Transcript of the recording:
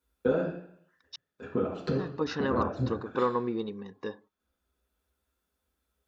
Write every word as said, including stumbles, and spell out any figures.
Eh? E E quell'altro? poi ce n'è un altro che però non mi viene in mente.